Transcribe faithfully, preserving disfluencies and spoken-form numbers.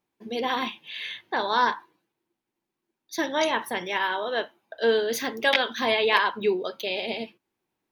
ไม่ได้ แต่ว่า ฉันก็อยากสัญญาว่าแบบ เออ ฉันกำลังพยายามอยู่อะแก